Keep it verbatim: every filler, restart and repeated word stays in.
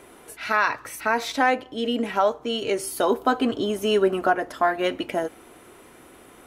Hacks. Hashtag eating healthy is so fucking easy when you got a Target because